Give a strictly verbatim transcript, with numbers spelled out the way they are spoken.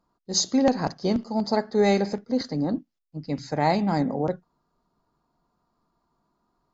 De spiler hat gjin kontraktuele ferplichtingen en kin frij nei in oare klub.